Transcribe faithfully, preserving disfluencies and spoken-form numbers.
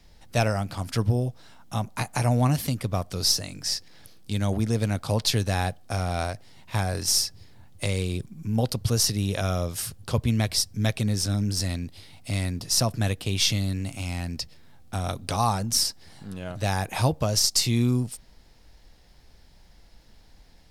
that are uncomfortable. Um, I, I don't want to think about those things. You know, we live in a culture that uh, has a multiplicity of coping me- mechanisms and and self-medication and uh, gods yeah. that help us to